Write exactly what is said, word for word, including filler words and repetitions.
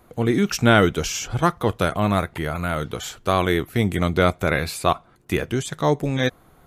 oli yksi näytös, Rakkautta ja anarkiaa näytös. Tämä oli Finkinon teattereissa tietyissä kaupungeissa.